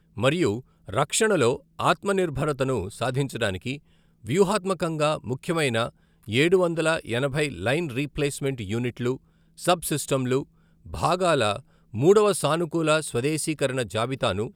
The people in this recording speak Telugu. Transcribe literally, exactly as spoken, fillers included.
మరియు రక్షణలో ఆత్మనిర్భరతను సాధించడానికి వ్యూహాత్మకంగా ముఖ్యమైన ఏడు వందల ఎనభై లైన్ రీప్లేస్మెంట్ యూనిట్లు, సబ్ సిస్టమ్లు, భాగాల మూడవ సానుకూల స్వదేశీకరణ జాబితాను